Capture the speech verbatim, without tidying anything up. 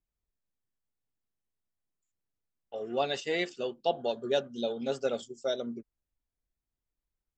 هو انا شايف لو اتطبق بجد، لو الناس درسوه فعلا